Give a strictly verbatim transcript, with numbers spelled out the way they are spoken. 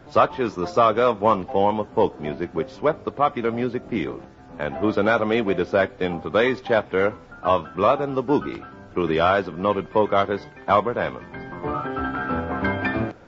Such is the saga of one form of folk music which swept the popular music field, and whose anatomy we dissect in today's chapter of Blood and the Boogie, through the eyes of noted folk artist Albert Ammons.